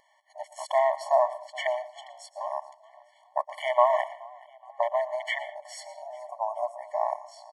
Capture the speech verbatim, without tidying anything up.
And if the star itself was changed and spoiled, what became I? By my nature, exceedingly evil in every guise.